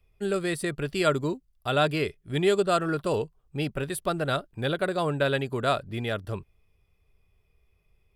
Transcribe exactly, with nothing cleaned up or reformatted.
లో వేసే ప్రతి అడుగు, అలాగే వినియోగదారులతో మీ ప్రతిస్పందన నిలకడగా ఉండాలని కూడా దీని అర్థం.